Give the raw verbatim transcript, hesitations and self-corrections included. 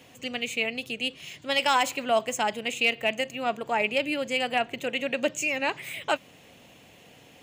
इसलिए मैंने शेयर नहीं की थी। तो मैंने कहा आज के व्लॉग के साथ जो है शेयर कर देती हूँ, आप लोग को आइडिया भी हो जाएगा अगर आपके छोटे छोटे बच्चे हैं ना। अब